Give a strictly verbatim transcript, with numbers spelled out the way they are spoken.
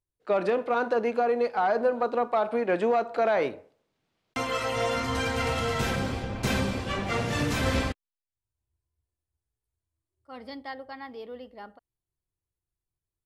કરજણ પ્રાંત અધિકારીને આવેદનપત્ર પાઠવી રજૂઆત કરાઈ। કરજણ તાલુકાના દેરોલી ગ્રામ